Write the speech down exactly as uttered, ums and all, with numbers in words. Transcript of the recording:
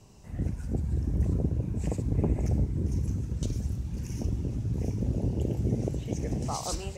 She's gonna follow me.